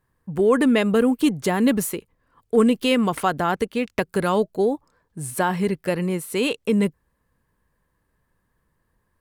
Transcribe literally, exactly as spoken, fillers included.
board ممبروں کی جانب سے ان کے مفادات کے ٹکراؤ کو ظاہر کرنے سے انکار